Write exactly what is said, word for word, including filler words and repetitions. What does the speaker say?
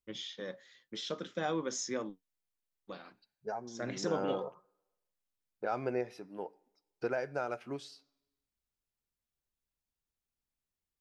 مش مش شاطر فيها قوي، بس يلا يعني. يا بس عم هنحسبها بنقط. يا عم نحسب نقط. تلعبنا على فلوس.